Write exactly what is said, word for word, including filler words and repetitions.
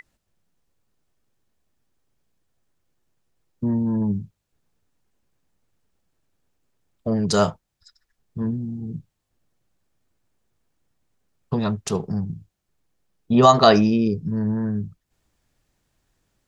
음, 공자. 음, 동양 쪽. 음. 이완과 이. 음,